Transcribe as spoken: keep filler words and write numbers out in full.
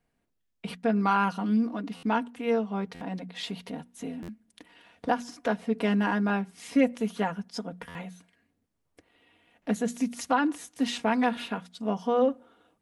Ich bin Maren und ich mag dir heute eine Geschichte erzählen. Lass uns dafür gerne einmal vierzig Jahre zurückreisen. Es ist die zwanzigste Schwangerschaftswoche